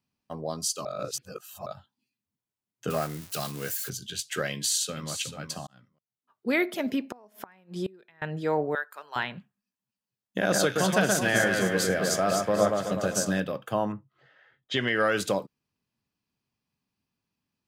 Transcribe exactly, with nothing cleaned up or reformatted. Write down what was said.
on one stuff uh, that I'm done with because it just drains so much so of my much. time. Where can people find you and your work online? Yeah, yeah so Content Snare is obviously our SaaS product, content snare dot com. Jimmy Rose dot